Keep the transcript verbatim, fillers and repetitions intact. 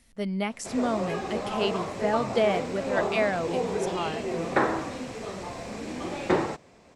The next moment, Achates fell dead with her arrow in his heart.